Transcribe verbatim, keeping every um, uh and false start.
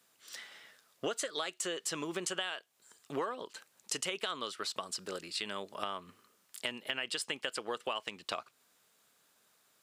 What's it like to, to move into that world, to take on those responsibilities, you know? Um, and, and I just think that's a worthwhile thing to talk.